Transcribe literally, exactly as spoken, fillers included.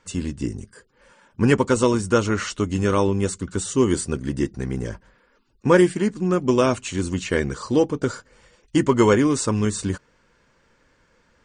платили денег. Мне показалось даже, что генералу несколько совестно глядеть на меня. Марья Филипповна была в чрезвычайных хлопотах и поговорила со мной слегка.